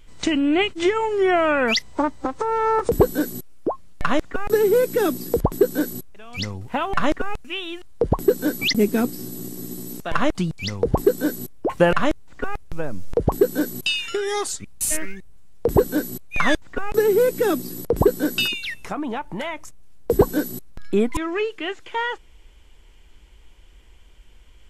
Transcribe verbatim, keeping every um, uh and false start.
to Nick Junior I got the hiccups. I don't know how I got these hiccups, but I do know that I got them. Yes. I got the hiccups. Coming up next, it's Eureka's Cast.